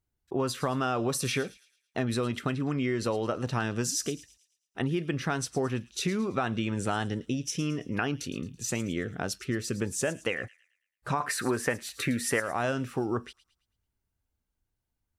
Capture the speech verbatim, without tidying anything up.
was from uh, Worcestershire, and he was only twenty-one years old at the time of his escape, and he had been transported to Van Diemen's Land in eighteen nineteen, the same year as Pierce had been sent there. Cox was sent to Sayre Island for repeat